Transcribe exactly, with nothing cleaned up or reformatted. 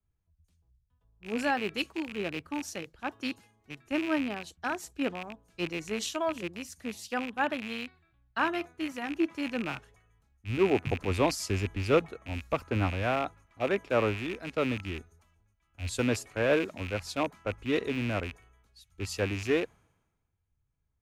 Vous allez découvrir des conseils pratiques, des témoignages inspirants et des échanges et discussions variés avec des invités de marque. Nous vous proposons ces épisodes en partenariat avec la revue Intermédiaire, un semestriel en version papier et numérique, spécialisé